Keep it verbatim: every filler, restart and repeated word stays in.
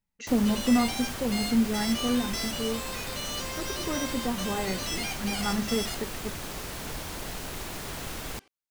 শোন, নতুন অফিস তো, নতুন জয়েন করলাম, কিন্তু নতুন পরিবেশে যা হয় আর কি, মানে মানুষের এক্সপেক্ট